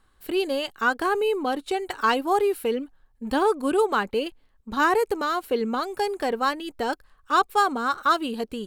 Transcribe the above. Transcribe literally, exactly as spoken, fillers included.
ફ્રીને આગામી merchant Ivory film 'the ગુરુ' માટે ભારતમાં ફિલ્માંકન કરવાની તક આપવામાં આવી હતી.